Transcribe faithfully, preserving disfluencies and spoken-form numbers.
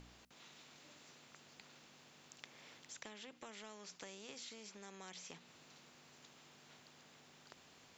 скажи пожалуйста есть жизнь на марсе?